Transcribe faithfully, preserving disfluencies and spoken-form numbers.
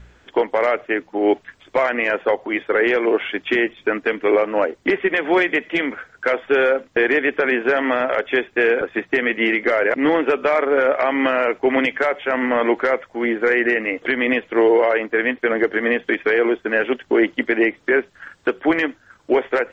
comparație cu Spania sau cu Israelul și ce se întâmplă la noi. Este nevoie de timp ca să revitalizăm aceste sisteme de irigare. Nu în zadar am comunicat și am lucrat cu israelienii. Prim-ministru a intervenit pe lângă prim-ministrul Israelului să ne ajute cu o echipă de experți să punem o strategie